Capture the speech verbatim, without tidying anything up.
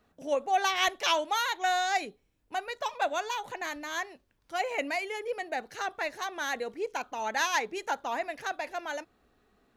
โหโบราณเก่ามากเลยมันไม่ต้องแบบว่าเล่าขนาดนั้นเคยเห็นไหมเรื่องที่มันแบบข้ามไปข้ามมาเดี๋ยวพี่ตัดต่อได้พี่ตัดต่อให้มันข้ามไปข้ามมาแล้ว